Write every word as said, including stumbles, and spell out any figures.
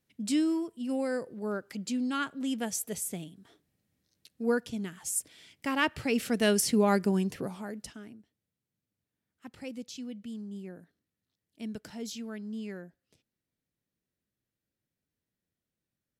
Do your work. Do not leave us the same. Work in us. God, I pray for those who are going through a hard time. I pray that you would be near. And because you are near,